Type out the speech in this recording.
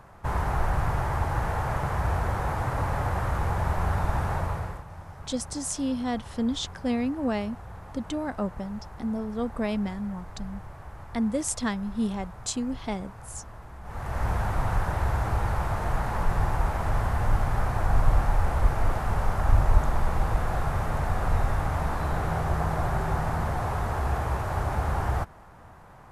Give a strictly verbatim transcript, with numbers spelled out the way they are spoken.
Just as he had finished clearing away, the door opened and the little gray man walked in. And this time he had two heads.